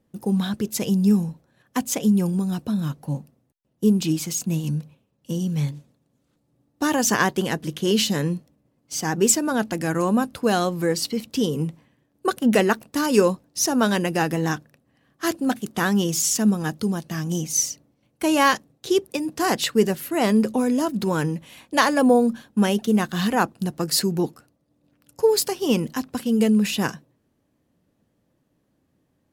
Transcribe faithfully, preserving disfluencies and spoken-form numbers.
kumapit sa inyo at sa inyong mga pangako. In Jesus' name, Amen. Para sa ating application, sabi sa mga taga-Roma twelve verse fifteen, makigalak tayo sa mga nagagalak at makitangis sa mga tumatangis. Kaya keep in touch with a friend or loved one na alam mong may kinakaharap na pagsubok. Kumustahin at pakinggan mo siya.